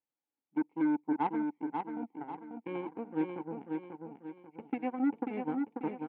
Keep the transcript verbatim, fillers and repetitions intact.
Déclencher avancé, avancé, et ouvrez, ouvrez, ouvrez. Je suis Véronique Sauvaison.